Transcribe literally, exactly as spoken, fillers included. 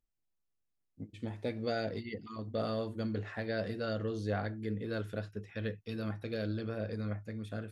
مش محتاج بقى ايه اقعد بقى اقف جنب الحاجة، ايه ده الرز يعجن، ايه ده الفراخ تتحرق، ايه ده محتاج اقلبها، ايه ده محتاج مش عارف